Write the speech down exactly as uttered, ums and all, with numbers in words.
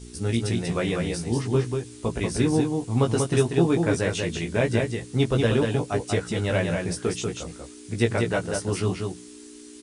изнурительной военной службы по призыву в мотострелковой казачьей бригаде неподалеку от тех минеральных источников, где когда-то служил